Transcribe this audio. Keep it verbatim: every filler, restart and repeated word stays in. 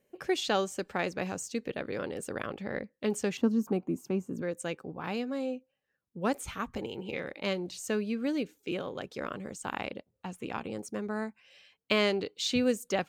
Chrishell's surprised by how stupid everyone is around her. And so she'll just make these faces where it's like, why am I, what's happening here? And so you really feel like you're on her side as the audience member. And she was definitely